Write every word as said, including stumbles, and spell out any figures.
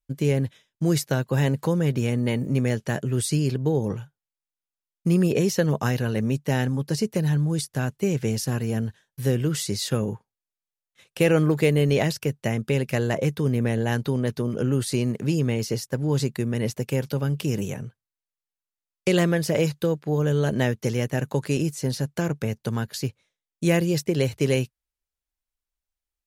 tien, muistaako hän komediennen nimeltä Lucille Ball. Nimi ei sano Airalle mitään, mutta sitten hän muistaa T V-sarjan The Lucy Show. Kerron lukeneeni äskettäin pelkällä etunimellään tunnetun Lucyn viimeisestä vuosikymmenestä kertovan kirjan. Elämänsä ehtoopuolella näyttelijätär koki itsensä tarpeettomaksi, järjesti lehtileikkiä